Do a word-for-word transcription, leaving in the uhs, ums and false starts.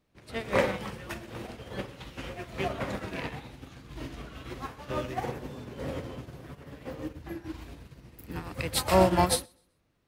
Turn. No, it's almost